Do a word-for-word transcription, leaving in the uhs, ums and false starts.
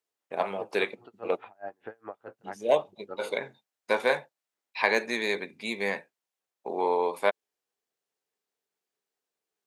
يا عم حُط لي كده خطة خطط. الراحة يعني فاهم، ما خدت حاجة بالضبط أنت مخدرات. فاهم، أنت فاهم، الحاجات دي ب بتجيب يعني وف